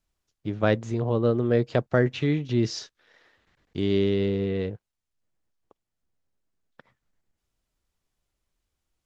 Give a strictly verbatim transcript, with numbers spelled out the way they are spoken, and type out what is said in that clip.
e vai desenrolando meio que a partir disso. E